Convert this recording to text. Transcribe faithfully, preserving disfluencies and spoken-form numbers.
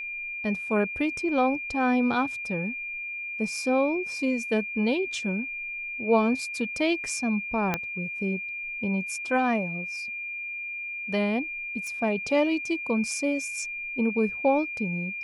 and for a pretty long time after, the soul sees that nature wants to take some part with it in its trials. Then its vitality consists in withholding it